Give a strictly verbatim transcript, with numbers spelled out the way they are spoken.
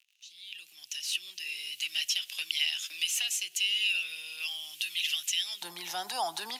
L'augmentation des, des matières premières. Mais ça, c'était euh, en deux mille vingt et un. deux mille vingt-deux, en deux mille